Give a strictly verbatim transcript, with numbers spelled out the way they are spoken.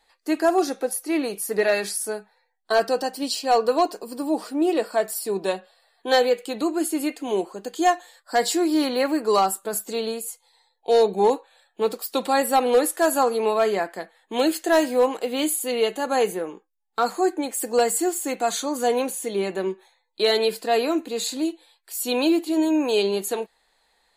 Ты кого же подстрелить собираешься?» А тот отвечал: «Да вот в двух милях отсюда на ветке дуба сидит муха, так я хочу ей левый глаз прострелить». «Ого! Ну так ступай за мной», — сказал ему вояка, «мы втроем весь свет обойдем». Охотник согласился и пошел за ним следом, и они втроем пришли к семи ветряным мельницам,